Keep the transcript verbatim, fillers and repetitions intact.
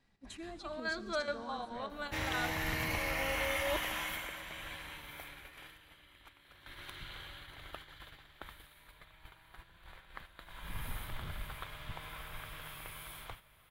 เขาไม่เคยบอกว่ามันรัก